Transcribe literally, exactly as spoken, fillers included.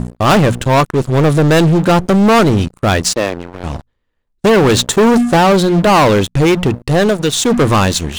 "I have talked with one of the men who got the money," cried Samuel. "There was two thousand dollars paid to ten of the supervisors.